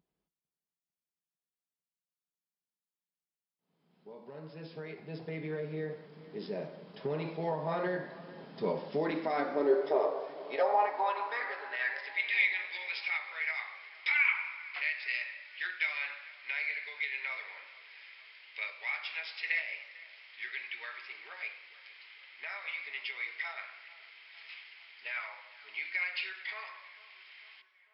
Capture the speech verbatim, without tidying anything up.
What runs this right, this baby right here is a twenty-four hundred to a forty-five hundred pump. You don't want to go any bigger than that, because if you do, you're going to blow this top right off. Pow! That's it. You're done. Now you got to go get another one. But watching us today, you're going to do everything right. Now you can enjoy your pond. Now, when you got your pump,